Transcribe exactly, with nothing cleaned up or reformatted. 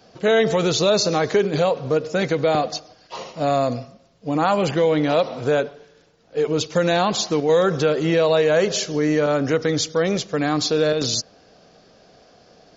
Preparing for this lesson, I couldn't help but think about um, when I was growing up that it was pronounced, the word uh, E L A H, we uh, in Dripping Springs pronounce it as